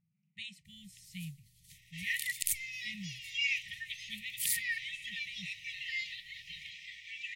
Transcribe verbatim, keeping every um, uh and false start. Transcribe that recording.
Baseball savior. Jet and